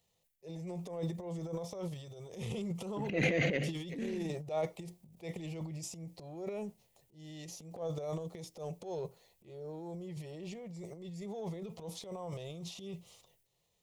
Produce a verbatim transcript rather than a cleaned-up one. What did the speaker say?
eles não estão ali para ouvir da nossa vida, né? Então, tive que dar aque- ter aquele jogo de cintura e se enquadrar numa questão, pô, eu me vejo des- me desenvolvendo profissionalmente,